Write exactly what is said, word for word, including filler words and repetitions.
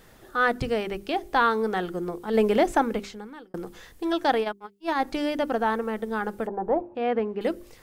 ആറ്റുകൈതയ്ക്ക് താങ്ങ് നൽകുന്നു അല്ലെങ്കിൽ സംരക്ഷണം നൽകുന്നു. നിങ്ങൾക്കറിയാമോ ഈ ആറ്റുകൈത പ്രധാനമായിട്ടും കാണപ്പെടുന്നത് ഏതെങ്കിലും